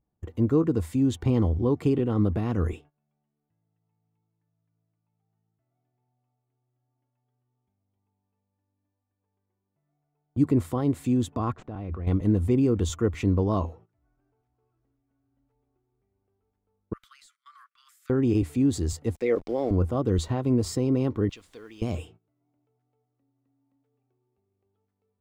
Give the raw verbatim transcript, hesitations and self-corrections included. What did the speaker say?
and go to the fuse panel located on the battery. You can find fuse box diagram in the video description below. Replace one or both thirty A fuses if they are blown with others having the same amperage of thirty A.